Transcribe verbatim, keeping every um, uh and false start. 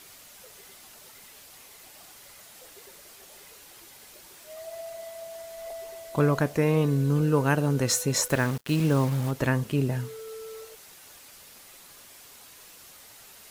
Colócate en un lugar donde estés tranquilo o tranquila.